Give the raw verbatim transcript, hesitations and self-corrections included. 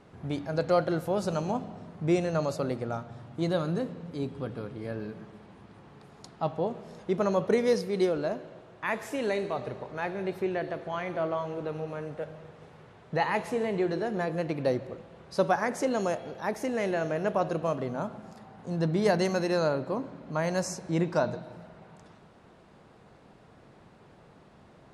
B. அந்த total force நம்ம B ன்னு நம்ம சொல்லிக்கலாம். இது வந்து equatorial. அப்போ இப்போ நம்ம previous வீடியோல axial line பார்த்திருப்போம். Magnetic field at a point along the movement the axial line due to the magnetic dipole. So இப்போ axial நம்ம axial lineல நம்ம என்ன பார்த்திருப்போம் அப்படினா இந்த B அதே மாதிரி தான் இருக்கும் மைனஸ் இருக்காது.